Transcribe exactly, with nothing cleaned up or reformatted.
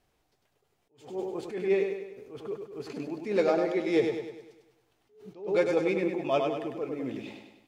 उसको उसके लिए उसको उसकी मूर्ति लगाने के लिए दो गज जमीन इनको मालरोड के ऊपर नहीं मिली।